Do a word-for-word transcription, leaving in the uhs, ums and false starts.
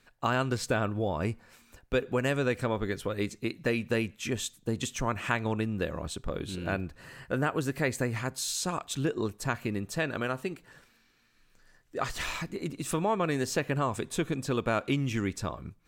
I understand why, but whenever they come up against one, it, it, they they just they just try and hang on in there, I suppose, mm. and and that was the case. They had such little attacking intent. I mean, I think for my money in the second half, it took until about injury time